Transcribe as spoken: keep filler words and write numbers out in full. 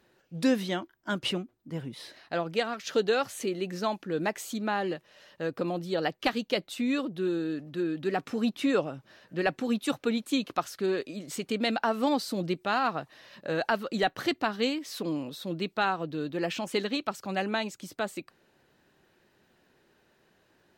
devient un pion des Russes. Alors Gerhard Schröder, c'est l'exemple maximal, euh, comment dire, la caricature de, de, de la pourriture, de la pourriture politique, parce que il, c'était même avant son départ, euh, av- il a préparé son, son départ de, de la chancellerie, parce qu'en Allemagne, ce qui se passe, c'est que